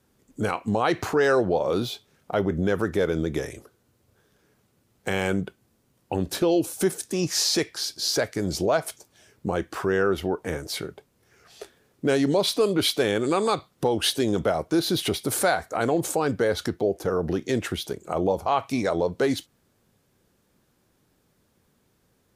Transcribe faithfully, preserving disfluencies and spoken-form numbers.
Now, my prayer was I would never get in the game. And until fifty-six seconds left, my prayers were answered. Now, you must understand, and I'm not boasting about this, it's just a fact. I don't find basketball terribly interesting. I love hockey, I love baseball.